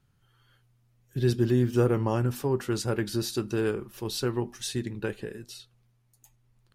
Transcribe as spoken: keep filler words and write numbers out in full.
It is believed that a minor fortress had existed there for several preceding decades.